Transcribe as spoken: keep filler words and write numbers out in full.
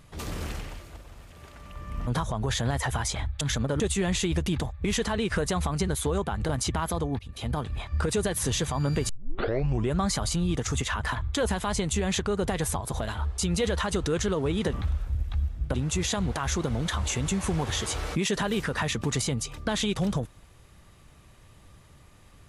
等他缓过神来，才发现剩什么的这居然是一个地洞。于是他立刻将房间的所有板凳、乱七八糟的物品填到里面。可就在此时，房门被保姆连忙小心翼翼地出去查看，这才发现居然是哥哥带着嫂子回来了。紧接着他就得知了唯一的邻居山姆大叔的农场全军覆没的事情。于是他立刻开始布置陷阱，那是一桶桶